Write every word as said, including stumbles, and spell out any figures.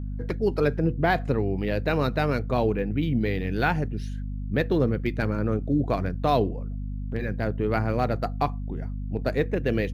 Te kuuntelette nyt Batroomia ja tämä on tämän kauden viimeinen lähetys. Me tulemme pitämään noin kuukauden tauon. Meidän täytyy vähän ladata akkuja, mutta ette te meistä